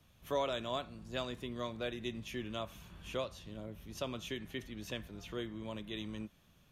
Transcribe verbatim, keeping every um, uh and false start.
Friday night, and the only thing wrong with that, he didn't shoot enough shots. You know, if someone's shooting fifty percent from the three, we want to get him in